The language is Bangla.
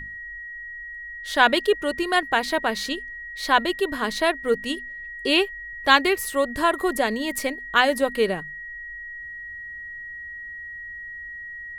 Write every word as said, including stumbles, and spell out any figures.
সাবেকি প্রতিমার পাশাপাশি সাবেকি ভাষার প্রতি এ তাঁদের শ্রদ্ধার্ঘ্য জানিয়েছেন আয়োজকেরা।